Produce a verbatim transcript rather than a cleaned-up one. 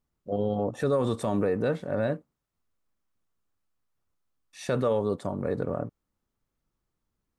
O Shadow of the Tomb Raider. Evet. Shadow of the Tomb Raider var.